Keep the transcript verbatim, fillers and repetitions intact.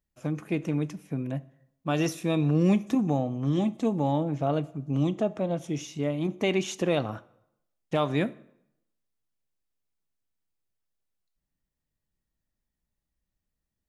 Filme porque tem muito filme, né? Mas esse filme é muito bom, muito bom, vale muito a pena assistir. É Interestelar. Já ouviu?